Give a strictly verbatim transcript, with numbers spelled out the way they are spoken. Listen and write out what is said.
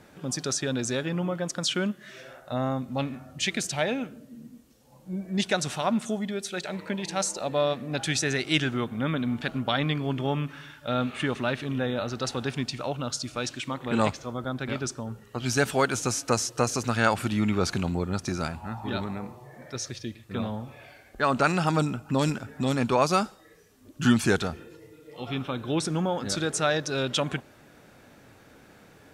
Man sieht das hier an der Seriennummer ganz, ganz schön. Äh, man, ein schickes Teil, nicht ganz so farbenfroh, wie du jetzt vielleicht angekündigt hast, aber natürlich sehr, sehr edel wirken, ne? Mit einem fetten Binding rundherum, ähm, Tree of Life Inlay, also das war definitiv auch nach Steve Weiss Geschmack, weil genau. extravaganter ja. geht es kaum. Was mich sehr freut, ist, dass, dass, dass das nachher auch für die Universe genommen wurde, das Design. Ne? Ja, das ist richtig, genau. genau. Ja, und dann haben wir einen neuen, neuen Endorser, Dream Theater. Auf jeden Fall große Nummer ja. zu der Zeit, äh, Jump It